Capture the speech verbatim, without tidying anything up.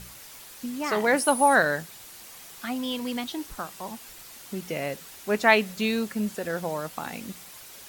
Yes. So where's the horror? I mean, we mentioned Pearl. We did, which I do consider horrifying.